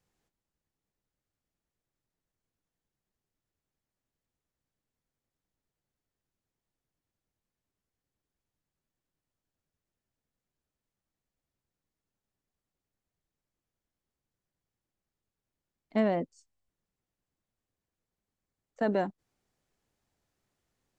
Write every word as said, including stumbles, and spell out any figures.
Evet, tabii.